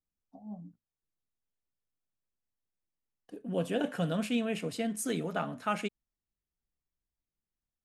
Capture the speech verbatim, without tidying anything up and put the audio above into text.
哦，对，我觉得可能是因为首先自由党它是。